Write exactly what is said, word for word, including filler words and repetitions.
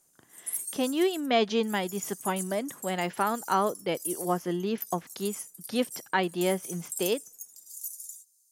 Can you imagine my disappointment when I found out that it was a list of gifts, gift ideas instead?